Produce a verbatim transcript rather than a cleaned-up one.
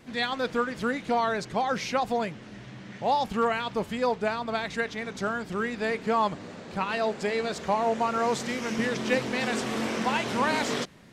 Down the thirty-three car as cars shuffling all throughout the field. Down the backstretch into turn three they come. Kyle Davis, Carl Monroe, Stephen Pierce, Jake Manis, Mike Grass.